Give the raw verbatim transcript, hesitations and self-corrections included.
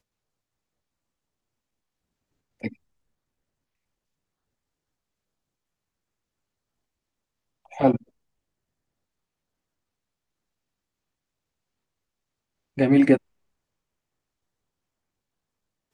حلو. جميل جدا.